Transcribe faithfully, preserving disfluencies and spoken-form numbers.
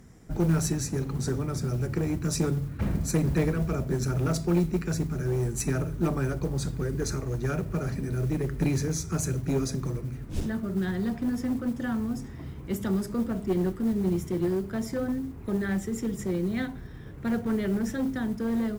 CONACYT y el Consejo Nacional de Acreditación se integran para pensar las políticas y para evidenciar la manera como se pueden desarrollar para generar directrices asertivas en Colombia. La jornada en la que nos encontramos estamos compartiendo con el Ministerio de Educación, CONACYT y el C N A para ponernos al tanto de la